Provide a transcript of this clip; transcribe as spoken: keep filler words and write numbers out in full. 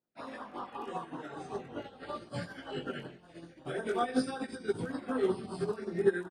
All right, divide us out into the three groups.